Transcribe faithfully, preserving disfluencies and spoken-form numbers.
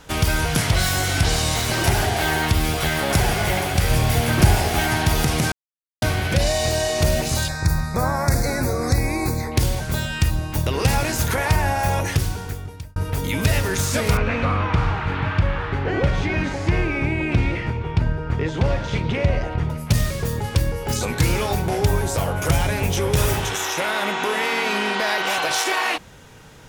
Some good old boys are proud and joy, just trying to bring back the shine.